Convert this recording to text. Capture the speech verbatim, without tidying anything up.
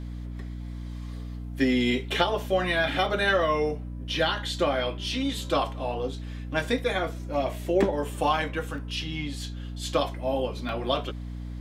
the California Habanero Jack style cheese stuffed olives, and I think they have uh, four or five different cheese stuffed olives, and I would love to